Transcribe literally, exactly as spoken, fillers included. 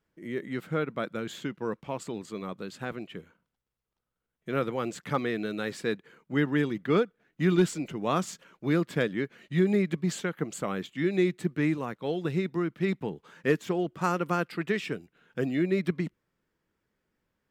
You've heard about those super apostles and others, haven't you? You know, the ones come in and they said, we're really good. You listen to us. We'll tell you, you need to be circumcised. You need to be like all the Hebrew people. It's all part of our tradition. And you need to be